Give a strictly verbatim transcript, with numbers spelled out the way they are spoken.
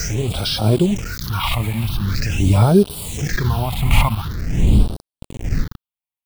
Die Unterscheidung nach verwendetem Material und gemauertem Verband.